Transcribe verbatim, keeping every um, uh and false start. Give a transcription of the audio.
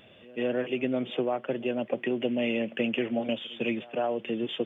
ir lyginant su vakar diena papildomai penki žmonės užsiregistravo tai viso